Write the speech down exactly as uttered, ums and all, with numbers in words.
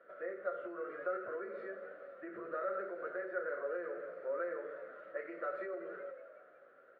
de esta suroriental provincia disfrutarán de competencias de rodeo, goleo, equitación,